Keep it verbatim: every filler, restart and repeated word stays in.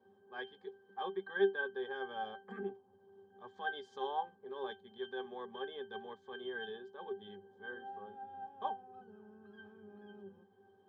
Like, you could, that would be great that they have a a funny song, you know, like you give them more money and the more funnier it is. That would be very fun. Oh!